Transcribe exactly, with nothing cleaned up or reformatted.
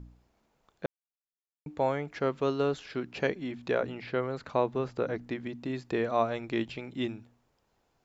At this point travellers should check if their insurance covers the activities they are engaging in